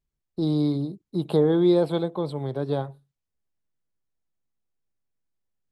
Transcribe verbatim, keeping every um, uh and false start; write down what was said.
¿Y, y qué bebidas suelen consumir allá?